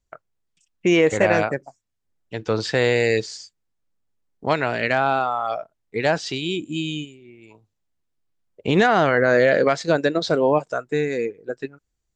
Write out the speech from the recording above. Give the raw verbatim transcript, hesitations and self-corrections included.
Sí, que ese era el era, tema. entonces, bueno, era, era así y, y nada, ¿verdad? Era- básicamente nos salvó bastante la tecnología.